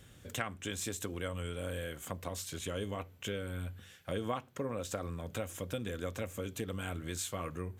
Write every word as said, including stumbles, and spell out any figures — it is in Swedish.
countryns historia nu, det är fantastiskt. Jag har ju varit, jag har ju varit på de där ställena och träffat en del. Jag träffade ju till och med Elvis farbror